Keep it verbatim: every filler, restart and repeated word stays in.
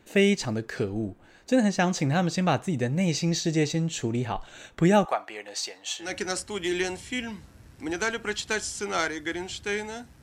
非常的可恶，真的很想请他们先把自己的内心世界先处理好，不要管别人的闲事。На киностудии Ленфильм мне дали прочитать сценарий Горенштейна.